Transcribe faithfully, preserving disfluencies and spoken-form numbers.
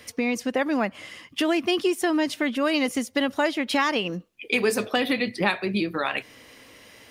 experience with everyone. Julie, thank you so much for joining us. It's been a pleasure chatting. It was a pleasure to chat with you, Veronica.